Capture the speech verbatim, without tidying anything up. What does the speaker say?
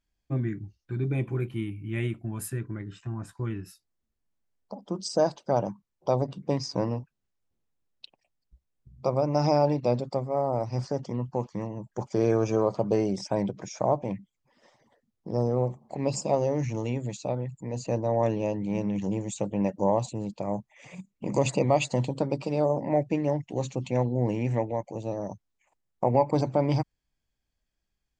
Meu amigo, tudo bem por aqui? E aí, com você, como é que estão as coisas? Tá tudo certo, cara. Tava aqui pensando, tava na realidade eu tava refletindo um pouquinho, porque hoje eu acabei saindo pro shopping, e aí eu comecei a ler uns livros, sabe? Comecei a dar uma olhadinha nos livros sobre negócios e tal, e gostei bastante. Eu também queria uma opinião tua, se tu tinha algum livro, alguma coisa, alguma coisa para me.